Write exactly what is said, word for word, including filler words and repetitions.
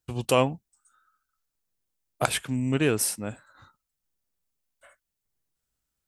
botão, acho que me mereço, né?